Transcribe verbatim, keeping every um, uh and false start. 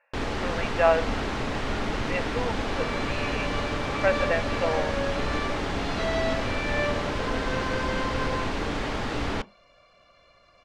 truly does behoove the presidential